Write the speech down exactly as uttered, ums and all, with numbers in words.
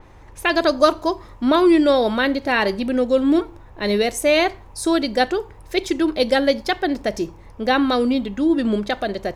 sagata gorko mawninowo manditare jibinogol mum anniversaire soodi gato fecci dum e galleji capanɗe tati ngam mawninde duuɓi mum capanɗe tati